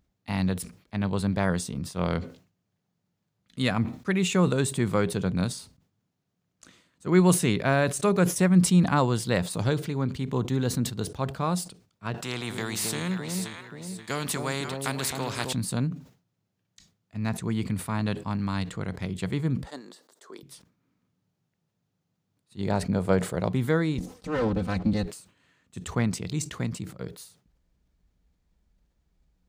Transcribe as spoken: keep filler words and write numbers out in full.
and it's and it was embarrassing. So yeah, I'm pretty sure those two voted on this. So we will see. Uh, it's still got seventeen hours left. So hopefully when people do listen to this podcast, ideally very soon, go into Wade underscore Hutchinson. And that's where you can find it on my Twitter page. I've even pinned the tweet. So you guys can go vote for it. I'll be very thrilled if I can get to twenty, at least twenty votes.